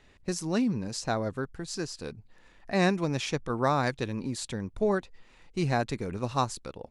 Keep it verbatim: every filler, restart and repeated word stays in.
His lameness, however, persisted, and when the ship arrived at an eastern port, he had to go to the hospital.